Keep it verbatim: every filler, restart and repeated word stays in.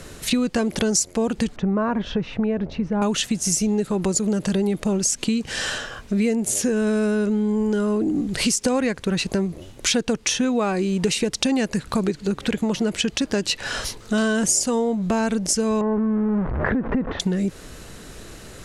Trafiły tam transporty czy marsze śmierci za Auschwitz i z innych obozów na terenie Polski, więc no, historia, która się tam przetoczyła i doświadczenia tych kobiet, do których można przeczytać, są bardzo krytyczne.